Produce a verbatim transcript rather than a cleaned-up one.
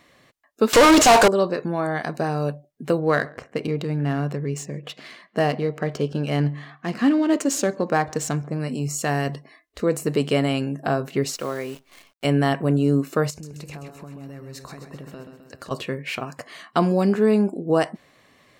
Before we talk a little bit more about the work that you're doing now, the research that you're partaking in, I kind of wanted to circle back to something that you said towards the beginning of your story, in that when you first moved to California, there was quite a bit of a, a culture shock. I'm wondering what